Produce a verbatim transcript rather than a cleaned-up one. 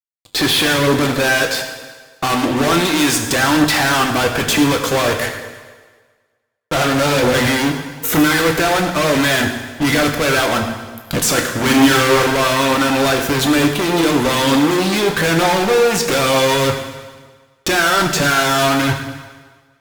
to share a little bit of that. Um, one is Downtown by Petula Clark. I don't know, are you familiar with that one? Oh man, you gotta play that one. It's like, when you're alone and life is making you lonely, you can always go downtown.